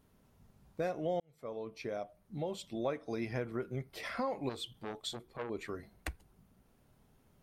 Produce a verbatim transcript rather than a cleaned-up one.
That Longfellow chap most likely had written countless books of poetry.